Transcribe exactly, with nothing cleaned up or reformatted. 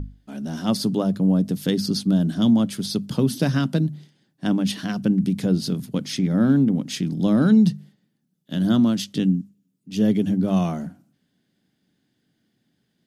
All right, the House of Black and White, The Faceless Men, how much was supposed to happen, how much happened because of what she earned and what she learned, and how much did Jaqen H'ghar